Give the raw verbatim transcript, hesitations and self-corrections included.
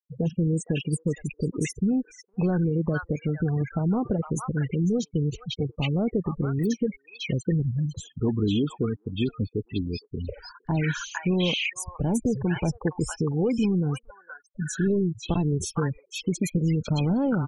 Ваш министр Красотищев СМИ, главный редактор журнала «Фома», профессор инженерной юридической палаты. Добрый вечер, Владимир Иванович. Добрый вечер, сердечно всех приветствую. А еще с праздником, поскольку сегодня у нас День памяти Святителя Николая,